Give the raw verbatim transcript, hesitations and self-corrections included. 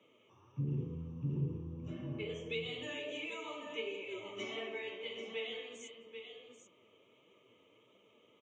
It's been a you deal, never it's been, it's been.